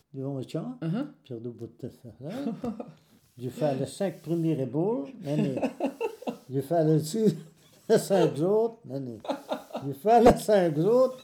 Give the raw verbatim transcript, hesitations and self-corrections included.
Du honger uh-huh. Pierre Bouteffer. Je fais les cinq premiers ébauches, non, non. Je fais les, les cinq autres, non, non. Je fais les cinq autres,